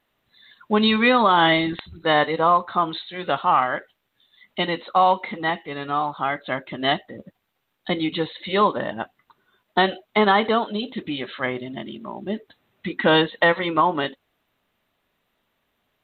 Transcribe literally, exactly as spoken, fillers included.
When you realize that it all comes through the heart and it's all connected and all hearts are connected, and you just feel that, and and I don't need to be afraid in any moment, because every moment